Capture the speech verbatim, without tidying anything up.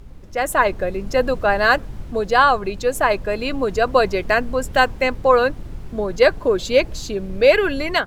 च्या सायकलींच्या दुकानांत म्हज्या आवडीच्यो सायकली म्हज्या बजेटांत बसतात तें पळोवन म्हजे खोशयेक शीममेर उरलीना.